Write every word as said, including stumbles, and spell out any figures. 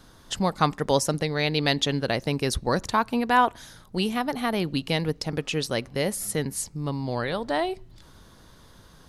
much more comfortable. Something Randy mentioned that I think is worth talking about. We haven't had a weekend with temperatures like this since Memorial Day.